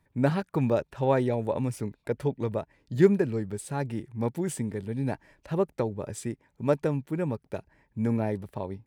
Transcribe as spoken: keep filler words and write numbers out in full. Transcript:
ꯅꯍꯥꯛꯀꯨꯝꯕ ꯊꯋꯥꯏ ꯌꯥꯎꯕ ꯑꯃꯁꯨꯡ ꯀꯠꯊꯣꯛꯂꯕ ꯌꯨꯝꯗ ꯂꯣꯏꯕ ꯁꯥꯒꯤ ꯃꯄꯨꯁꯤꯡꯒ ꯂꯣꯏꯅꯅ ꯊꯕꯛ ꯇꯧꯕ ꯑꯁꯤ ꯃꯇꯝ ꯄꯨꯝꯅꯃꯛꯇ ꯅꯨꯡꯉꯥꯏꯕ ꯐꯥꯎꯏ꯫